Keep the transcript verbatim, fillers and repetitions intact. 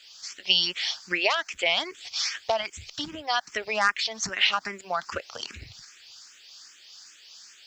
the reactants, but it's speeding up the reaction so it happens more quickly.